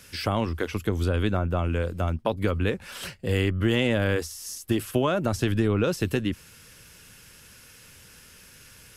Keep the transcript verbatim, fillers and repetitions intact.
change ou quelque chose que vous avez dans, dans le, dans le porte-gobelet. Eh bien, euh, des fois, dans ces vidéos-là, c'était des